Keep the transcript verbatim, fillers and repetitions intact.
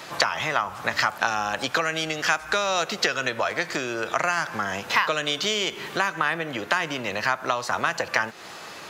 จ่ายให้เรานะครับอีกกรณีหนึ่งครับก็ที่เจอกันบ่อยๆก็คือรากไม้กรณีที่รากไม้มันอยู่ใต้ดินเนี่ยนะครับเราสามารถจัดการ